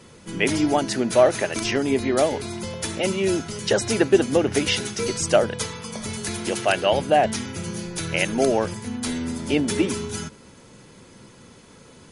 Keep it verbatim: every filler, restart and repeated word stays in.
Maybe you want to embark on a journey of your own, and you just need a bit of motivation to get started. You'll find all of that and more in the